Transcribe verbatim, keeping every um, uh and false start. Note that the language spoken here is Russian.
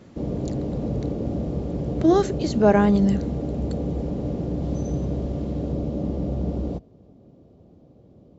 Плов из баранины.